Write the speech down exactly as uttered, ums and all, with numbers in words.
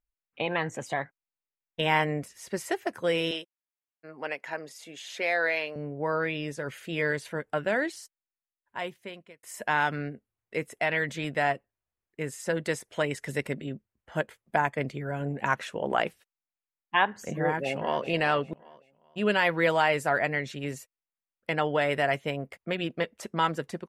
Amen, sister. And specifically, when it comes to sharing worries or fears for others, I think it's um, it's energy that is so displaced because it could be put back into your own actual life. Absolutely. Your actual, you know, you and I realize our energies in a way that I think maybe moms of typical